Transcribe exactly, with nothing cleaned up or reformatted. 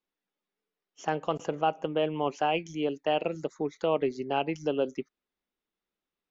S'han conservat també els mosaics i els terres de fusta originaris de l'edifici.